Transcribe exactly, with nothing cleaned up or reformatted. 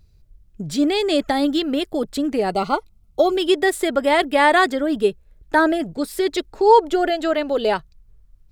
जि'नें नेताएं गी में कोचिंग देआ दा हा, ओह् मिगी दस्से बगैर गैरहाजर होई गे तां में गुस्से च खूब जोरें जोरें बोल्लेआ।